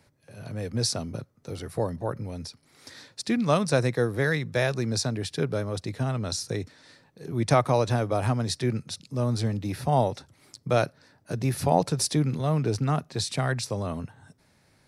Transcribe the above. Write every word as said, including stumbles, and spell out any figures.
I may have missed some, but those are four important ones. Student loans, I think, are very badly misunderstood by most economists. They, we talk all the time about how many student loans are in default, but a defaulted student loan does not discharge the loan.